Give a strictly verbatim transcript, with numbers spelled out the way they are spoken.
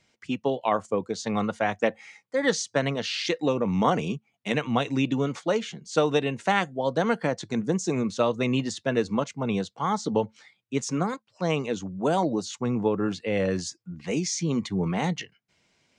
people are focusing on the fact that they're just spending a shitload of money and it might lead to inflation. So that, in fact, while Democrats are convincing themselves they need to spend as much money as possible, it's not playing as well with swing voters as they seem to imagine.